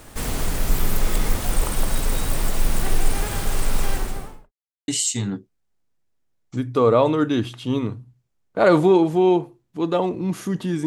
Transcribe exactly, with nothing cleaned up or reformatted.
Destino. Litoral nordestino. Cara, eu vou, eu vou, vou dar um, um chutezinho